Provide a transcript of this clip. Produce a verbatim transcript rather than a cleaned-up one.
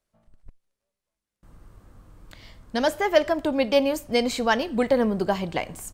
నమస్తే, welcome to mid day news. నేను Shivani. Bulletin ముందుగా హెడ్లైన్స్.